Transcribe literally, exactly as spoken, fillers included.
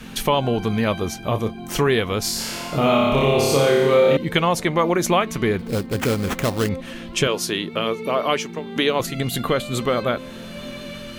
far more than the others, other three of us. Uh, but also, uh, you can ask him about what it's like to be a, a, a journalist covering Chelsea. Uh, I, I should probably be asking him some questions about that